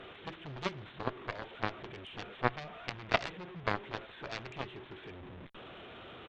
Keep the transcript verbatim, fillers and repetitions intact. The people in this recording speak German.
bis zum Regensburg beauftragte den Schatzmacher, einen geeigneten Bauplatz für eine Kirche zu finden.